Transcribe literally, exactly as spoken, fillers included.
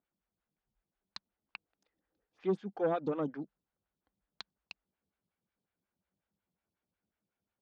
Kesu koha dona ju.